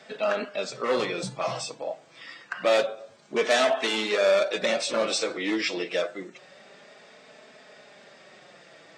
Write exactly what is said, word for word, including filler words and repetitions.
done as early as possible. But without the uh, advance notice that we usually get, we would